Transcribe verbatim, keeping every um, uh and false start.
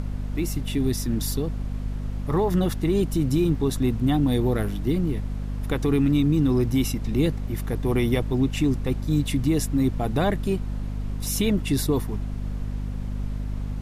тысяча восемьсот, ровно в третий день после дня моего рождения, в который мне минуло десять лет и в который я получил такие чудесные подарки, в семь часов утра.